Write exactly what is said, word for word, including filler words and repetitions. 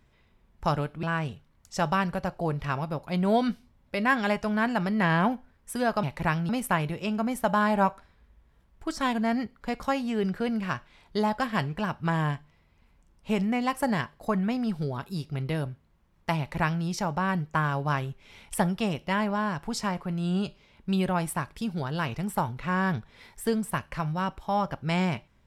พอรถไล่ชาวบ้านก็ตะโกนถามว่าบอกไอ้หนุ่มไปนั่งอะไรตรงนั้นล่ะมันหนาวเสื้อก็แหมครั้งนี้ไม่ใส่เดี๋ยวเองก็ไม่สบายหรอกผู้ชายคนนั้นค่อยๆยืนขึ้นค่ะแล้วก็หันกลับมาเห็นในลักษณะคนไม่มีหัวอีกเหมือนเดิมแต่ครั้งนี้ชาวบ้านตาไวสังเกตได้ว่าผู้ชายคนนี้มีรอยสักที่หัวไหล่ทั้งสองข้างซึ่งสักคำว่าพ่อกับแม่